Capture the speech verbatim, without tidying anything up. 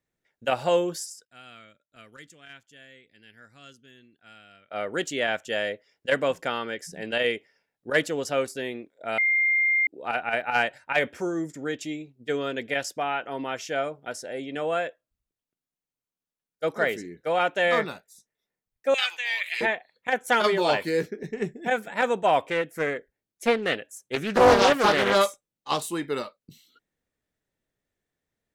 the hosts, uh, uh, Rachel Afjay, and then her husband, uh, uh, Richie Afjay, they're both comics, and they, Rachel was hosting, uh, I, I, I approved Richie doing a guest spot on my show. I say, hey, you know what? Go crazy. Go out there. Go nuts. Go out there. Ha, have time of your life. Kid. have, have a ball, kid, for ten minutes. If you're doing eleven minutes, I'll sweep it up.